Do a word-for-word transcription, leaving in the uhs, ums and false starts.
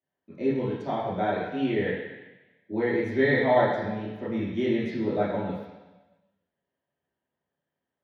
Able to talk about it here, where it's very hard to me for me to get into it, like, on the f